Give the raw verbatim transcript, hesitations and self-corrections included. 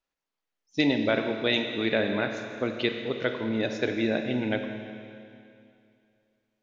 Sin embargo, puede incluir además cualquier otra comida servida en una copa.